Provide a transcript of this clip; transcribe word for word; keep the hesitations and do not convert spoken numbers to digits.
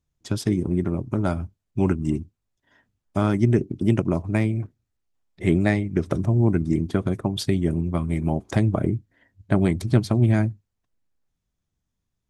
cho xây dựng dinh độc lập đó là Ngô Đình Diệm. Ờ, dinh, đ- dinh độc lập này hiện nay được Tổng thống Ngô Đình Diệm cho khởi công xây dựng vào ngày một tháng bảy năm một nghìn chín trăm sáu mươi hai.